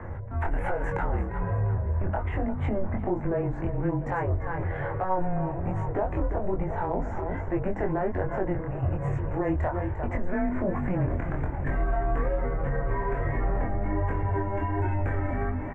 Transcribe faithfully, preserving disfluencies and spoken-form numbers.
for the first time. You actually change people's lives in real time. Um, it's dark in somebody's house, they get a light and suddenly it's brighter. It is very fulfilling.